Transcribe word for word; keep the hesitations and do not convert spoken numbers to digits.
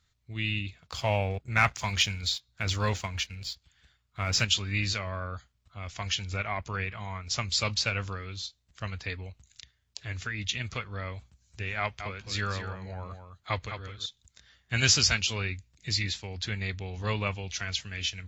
we call map functions as row functions. Uh, essentially, these are uh, functions that operate on some subset of rows from a table, and for each input row, they output, output zero, zero or more, more output, output rows. And this essentially is useful to enable row-level transformation in